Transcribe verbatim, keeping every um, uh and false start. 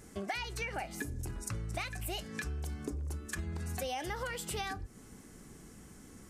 and ride your horse. That's it. Stay on the horse trail.